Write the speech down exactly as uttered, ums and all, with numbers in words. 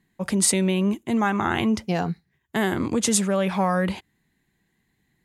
consuming in my mind. Yeah. Um, which is really hard.